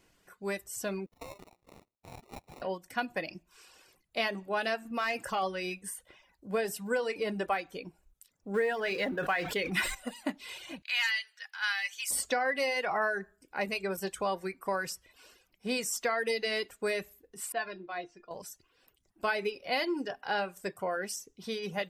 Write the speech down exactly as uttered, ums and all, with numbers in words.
with some old company. And one of my colleagues was really into biking, really into biking. And uh, he started our, I think it was a twelve-week course. He started it with seven bicycles. By the end of the course, he had